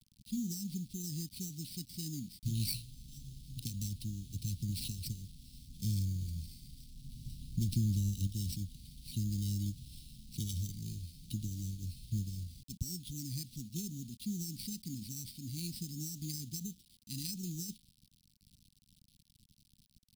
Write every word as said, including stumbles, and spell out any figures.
Two runs and four hits over six innings. I just got back to attacking the strike out. And the teams are aggressive, singularity, so that helped me to go longer in the game. The Birds went ahead for good with a two-run second as Austin Hayes hit an R B I double and Adley Rutsch